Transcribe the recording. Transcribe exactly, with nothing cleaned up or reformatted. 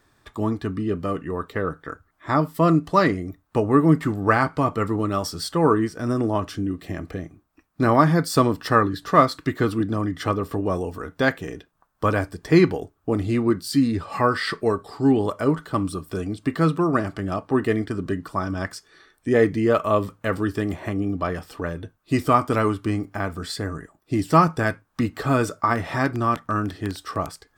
going to be about your character. Have fun playing, but we're going to wrap up everyone else's stories and then launch a new campaign. Now, I had some of Charlie's trust because we'd known each other for well over a decade. But at the table, when he would see harsh or cruel outcomes of things, because we're ramping up, we're getting to the big climax, the idea of everything hanging by a thread, he thought that I was being adversarial. He thought that because I had not earned his trust.